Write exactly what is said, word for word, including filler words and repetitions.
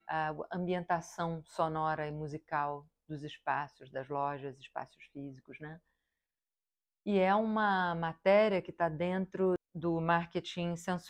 a ambientação sonora e musical dos espaços, das lojas, espaços físicos, né? E é uma matéria que está dentro do marketing sensorial